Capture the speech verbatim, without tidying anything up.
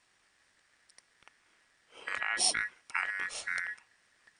хороший, хороший.